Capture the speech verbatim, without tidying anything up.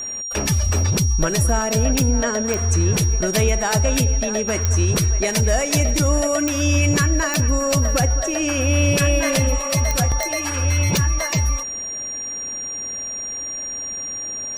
ಮನಸಾರೆ ನಿನ್ನ ಮೆಚ್ಚಿ ಹೃದಯದಾಗ ಇಟ್ಟಿನಿ ಬಚ್ಚಿ ಎಂದ ಇದ್ರು ನೀ ನನ್ನಗೂ ಬಚ್ಚಿ